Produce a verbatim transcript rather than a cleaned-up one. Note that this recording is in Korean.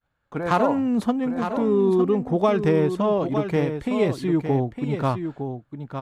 그래서 다른 선진국들은 고갈돼서 이렇게 페이 에스 유 고 그러니까